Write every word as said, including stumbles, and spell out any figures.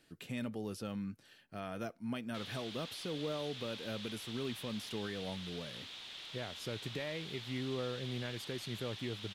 cannibalism. Uh, that might not have held up so well, but uh, but it's a really fun story along the way. Yeah, so today, if you are in the United States and you feel like you have the